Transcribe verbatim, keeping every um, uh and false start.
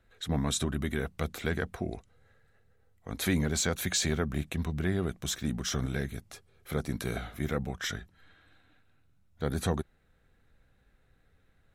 som om han stod i begrepp att lägga på. Och han tvingade sig att fixera blicken på brevet på skrivbordsunderlägget för att inte virra bort sig. Det hade tagit